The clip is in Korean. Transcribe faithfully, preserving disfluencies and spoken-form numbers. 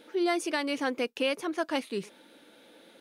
훈련 시간을 선택해 참석할 수 있습니다.